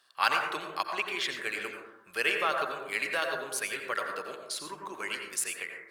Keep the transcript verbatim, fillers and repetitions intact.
அனைத்தும் அப்ளிகேஷன்களிலும் விரைவாகவும் எளிதாகவும் செயல்பட உதவும் சுருக்கு வழி விசைகள்.